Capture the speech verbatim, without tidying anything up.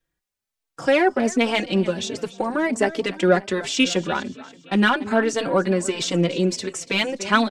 Claire Bresnahan English is the former executive director of She Should Run, a nonpartisan organization that aims to expand the talent